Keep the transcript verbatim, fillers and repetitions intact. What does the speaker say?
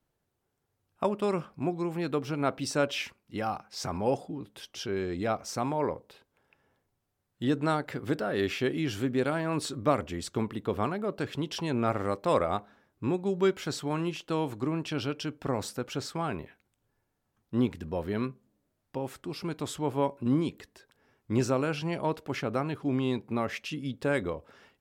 Autor mógł równie dobrze napisać ja samochód czy ja samolot. Jednak wydaje się, iż wybierając bardziej skomplikowanego technicznie narratora, mógłby przesłonić to w gruncie rzeczy proste przesłanie. Nikt bowiem, powtórzmy to słowo nikt, niezależnie od posiadanych umiejętności i tego,